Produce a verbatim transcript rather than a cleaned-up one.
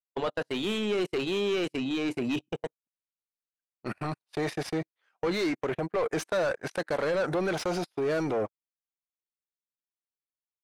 Mota seguía y seguía y seguía y seguía. Uh-huh. Sí, sí, sí. Oye, y por ejemplo, esta, esta carrera, ¿dónde la estás estudiando?